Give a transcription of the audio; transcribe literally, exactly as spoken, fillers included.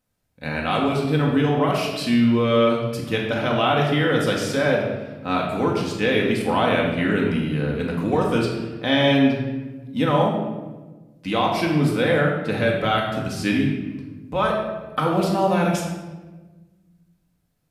And I wasn't in a real rush to uh, to get the hell out of here. As I said, uh, gorgeous day, at least where I am here in the uh, in the Kawarthas. And you know, the option was there to head back to the city, but I wasn't all that excited.